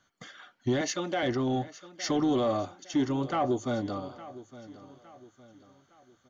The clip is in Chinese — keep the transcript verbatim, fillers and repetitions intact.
原声带中收录了剧中大部分的